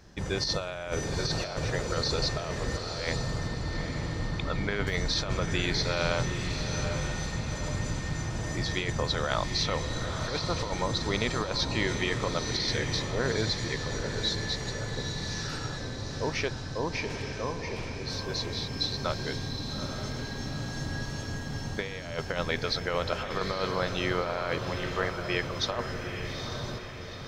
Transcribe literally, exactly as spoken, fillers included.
this uh, this capturing process up by moving some of these uh, these vehicles around. So first and foremost, we need to rescue vehicle number six. Where is vehicle number six exactly? Oh shit! Oh shit! Oh shit! This this is this is not good. The A I apparently doesn't go into hover mode when you uh, when you bring the vehicles up.